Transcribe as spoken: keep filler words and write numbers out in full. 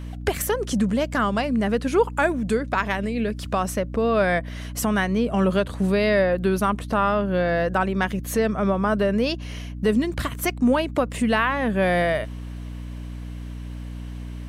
personne qui doublait quand même. Il y en avait toujours un ou deux par année là, qui passaient pas euh, son année. On le retrouvait euh, deux ans plus tard euh, dans les Maritimes à un moment donné. Devenu une pratique moins populaire. Euh,